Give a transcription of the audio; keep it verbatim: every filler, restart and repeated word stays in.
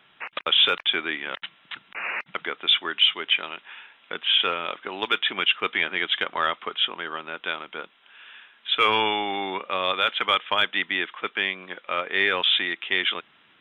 uh, set to the, uh, I've got this weird switch on it. It's, uh, I've got a little bit too much clipping. I think it's got more output, so let me run that down a bit. So uh, that's about five D B of clipping. Uh, A L C occasionally